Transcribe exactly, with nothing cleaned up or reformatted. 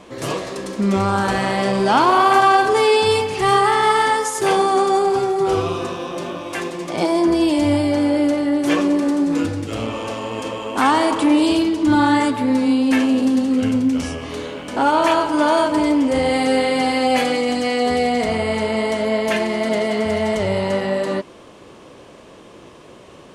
My lovely castle in the air, I dreamed my dreams of loving there.